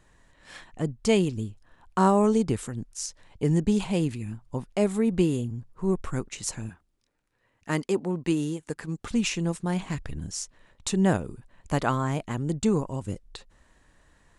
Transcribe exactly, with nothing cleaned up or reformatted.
A daily, hourly difference in the behaviour of every being who approaches her. And it will be the completion of my happiness to know that I am the doer of it.